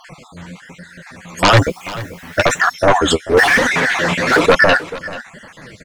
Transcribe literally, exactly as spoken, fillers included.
Find it. After hours of work.